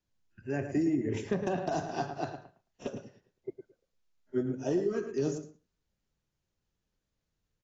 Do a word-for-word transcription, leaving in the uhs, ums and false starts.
لا كتير. من ايوه يس.